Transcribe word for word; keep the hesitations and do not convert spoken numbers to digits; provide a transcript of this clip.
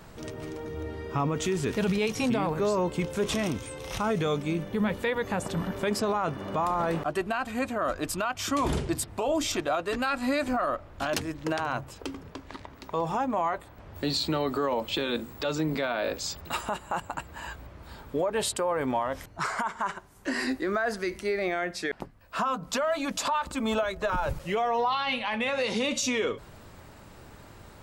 How much is it? It'll be eighteen dollars. Here you go. Keep the change. Hi, doggy. You're my favorite customer. Thanks a lot. Bye. I did not hit her. It's not true. It's bullshit. I did not hit her. I did not. Oh, hi, Mark. I used to know a girl. She had a dozen guys. What a story, Mark. You must be kidding, aren't you? How dare you talk to me like that? You are lying. I never hit you.